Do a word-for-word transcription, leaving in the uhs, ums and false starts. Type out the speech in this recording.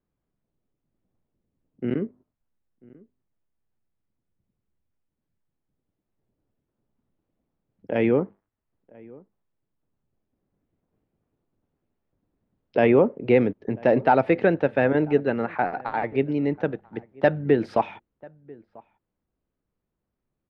إمم، إمم، أيوه، أيوه، أيوه، جامد. أنت أنت على فكرة أنت فاهمان جدًا، أنا ح عاجبني إن أنت بت بتتبّل صح.